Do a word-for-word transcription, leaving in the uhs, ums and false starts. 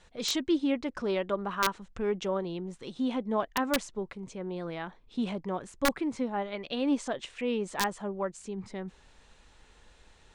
It should be here declared on behalf of poor John Ames that he had not ever spoken to Amelia. He had not spoken to her in any such phrase as her words seemed to him.